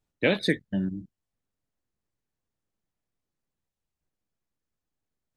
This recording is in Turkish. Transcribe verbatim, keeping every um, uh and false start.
Gerçekten mi?